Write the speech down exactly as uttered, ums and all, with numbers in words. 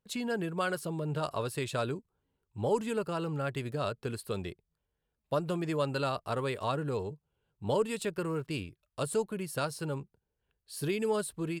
ప్రాచీన నిర్మాణసంబంధ అవశేషాలు మౌర్యుల కాలం నాటివిగా తెలుస్తోంది, పంతొమ్మిది వందల అరవై ఆరులో మౌర్య చక్రవర్తి అశోకుడి శాసనం శ్రీనివాస్పురి